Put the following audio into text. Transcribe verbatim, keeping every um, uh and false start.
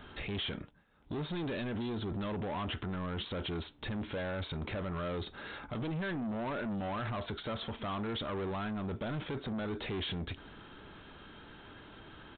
Listening to interviews with notable entrepreneurs such as Tim Ferriss and Kevin Rose, I've been hearing more and more how successful founders are relying on the benefits of meditation to